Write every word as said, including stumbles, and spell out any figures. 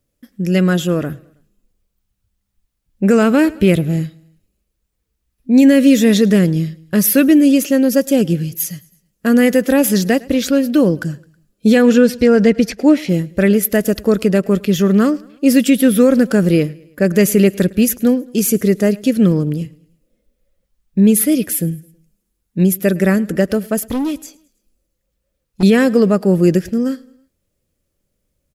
для мажора. Глава первая. Ненавижу ожидание, особенно если оно затягивается. А на этот раз ждать пришлось долго. Я уже успела допить кофе, пролистать от корки до корки журнал, изучить узор на ковре, когда селектор пискнул и секретарь кивнула мне. «Мисс Эриксон, мистер Грант готов вас принять». Я глубоко выдохнула.